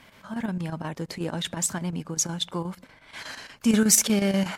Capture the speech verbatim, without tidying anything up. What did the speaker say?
ها را می آورد و توی آشپزخانه می گذاشت. گفت دیروز که